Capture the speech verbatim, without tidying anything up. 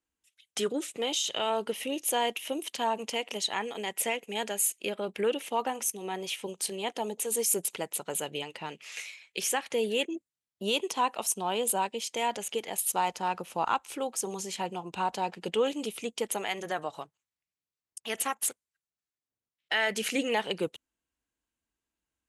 Die ruft mich äh, gefühlt seit fünf Tagen täglich an und erzählt mir, dass ihre blöde Vorgangsnummer nicht funktioniert, damit sie sich Sitzplätze reservieren kann. Ich sag der jeden, jeden Tag aufs Neue, sage ich der, das geht erst zwei Tage vor Abflug, so muss ich halt noch ein paar Tage gedulden. Die fliegt jetzt am Ende der Woche. Jetzt hat, äh, die fliegen nach Ägypten.